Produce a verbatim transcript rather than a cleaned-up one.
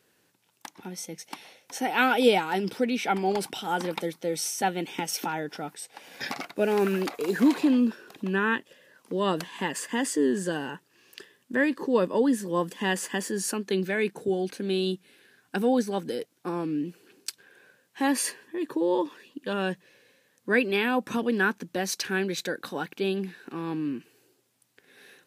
Five, six. So, uh, yeah, I'm pretty sure, I'm almost positive there's there's seven Hess fire trucks. But, um, who can not love Hess? Hess is, uh, very cool. I've always loved Hess. Hess is something very cool to me. I've always loved it. Um, Hess, very cool. Uh, right now, probably not the best time to start collecting. Um,